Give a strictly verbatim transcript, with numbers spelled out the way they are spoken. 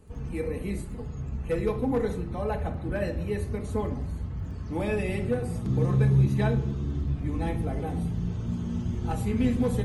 y registro, que dio como resultado la captura de diez personas, nueve de ellas por orden judicial y una en flagrancia. Asimismo, se